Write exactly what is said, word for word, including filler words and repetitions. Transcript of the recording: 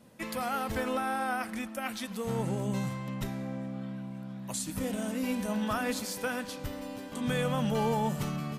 Apelar, gritar de dor, ao se ver ainda mais distante do meu amor.